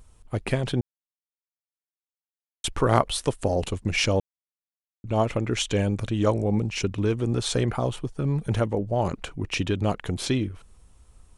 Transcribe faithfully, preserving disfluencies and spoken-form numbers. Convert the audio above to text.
I can't. It's perhaps the fault of Michel not understand that a young woman should live in the same house with him and have a want which she did not conceive.